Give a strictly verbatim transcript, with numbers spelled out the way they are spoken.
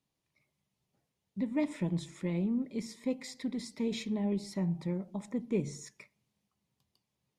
The reference frame is fixed to the stationary center of the disc.